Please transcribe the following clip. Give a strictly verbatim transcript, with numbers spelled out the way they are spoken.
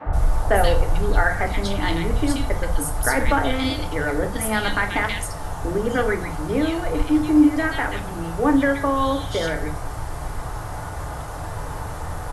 So if you are catching me on YouTube, hit the subscribe button. If you're listening on the podcast, leave a review if you can do that. That would be wonderful. Share it.